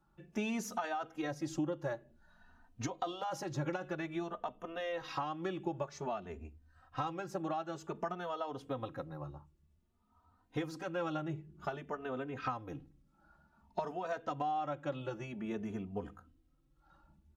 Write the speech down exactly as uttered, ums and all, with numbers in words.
تیس آیات کی ایسی صورت ہے جو اللہ سے جھگڑا کرے گی اور اپنے حامل کو بخشوا لے گی. حامل سے مراد ہے اس کو پڑھنے والا اور اس پہ عمل کرنے والا, حفظ کرنے والا نہیں, خالی پڑھنے والا نہیں, حامل. اور وہ ہے تبارک الذی بیدہ الملک.